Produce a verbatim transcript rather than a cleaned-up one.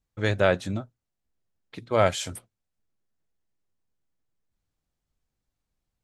É verdade, né? O que tu acha?